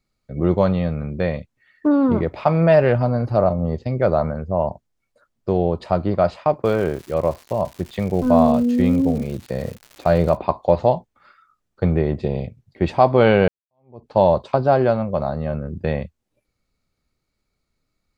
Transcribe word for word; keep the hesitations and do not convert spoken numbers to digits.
물건이었는데 이게 음, 판매를 하는 사람이 생겨나면서 또 자기가 샵을 열었어. 그 친구가 음, 주인공이 이제 자기가 바꿔서 근데 이제 그 샵을 처음부터 차지하려는 건 아니었는데